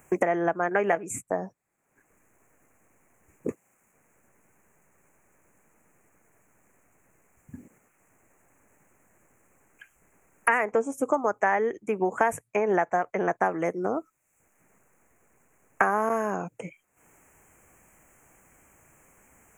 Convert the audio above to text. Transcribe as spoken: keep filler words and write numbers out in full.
entre la mano y la vista. Ah, entonces tú como tal dibujas en la, tab- en la tablet, ¿no? Ah, ok.